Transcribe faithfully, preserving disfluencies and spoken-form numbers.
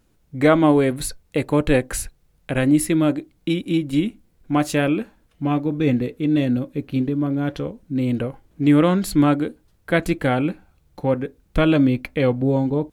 Gamma waves e cortex. Ranyisi mag E E G machal mago bende ineno e kinde ma ng'ato nindo. Neurons mag cortical kod thalamic e obwongo